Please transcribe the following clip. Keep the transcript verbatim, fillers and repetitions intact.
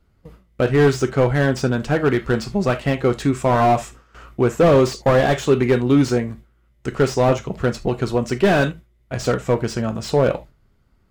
But here's the coherence and integrity principles. I can't go too far off with those, or I actually begin losing the Christological principle, because once again, I start focusing on the soil.